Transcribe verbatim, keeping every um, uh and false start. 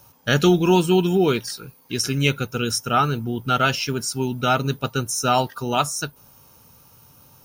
Эта угроза удвоится, если некоторые страны будут наращивать свой ударный потенциал класса.